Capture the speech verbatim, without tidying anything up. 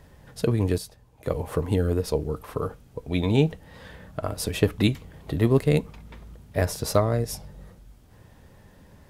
So we can just go from here. This will work for what we need. Uh, so Shift D to duplicate, S to size,